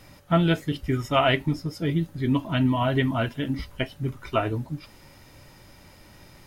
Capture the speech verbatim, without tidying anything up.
Anlässlich dieses Ereignisses erhielten sie noch einmal dem Alter entsprechende Bekleidung und Schmuck.